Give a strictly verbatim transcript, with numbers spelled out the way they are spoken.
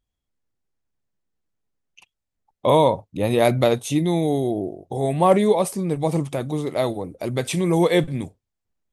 اه يعني الباتشينو، هو ماريو اصلا البطل بتاع الجزء الاول، الباتشينو اللي هو ابنه.